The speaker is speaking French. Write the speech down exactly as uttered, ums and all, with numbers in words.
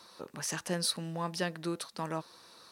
Bah, certaines sont moins bien que d'autres dans leur